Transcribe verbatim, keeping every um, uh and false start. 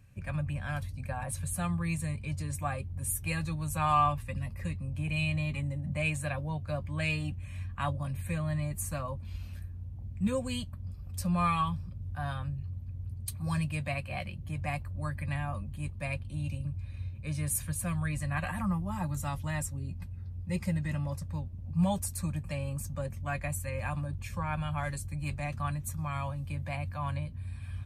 Like, I'm gonna be honest with you guys. For some reason, it just like the schedule was off and I couldn't get in it. And then the days that I woke up late, I wasn't feeling it. So new week tomorrow. Um, want to get back at it, get back working out, get back eating. It's just for some reason, I, I don't know why I was off last week. They couldn't have been a multiple multitude of things, but like I say, I'm gonna try my hardest to get back on it tomorrow and get back on it.